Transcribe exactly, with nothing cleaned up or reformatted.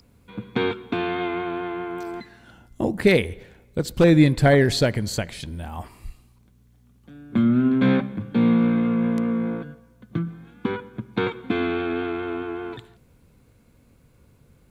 Okay, let's play the entire second section now.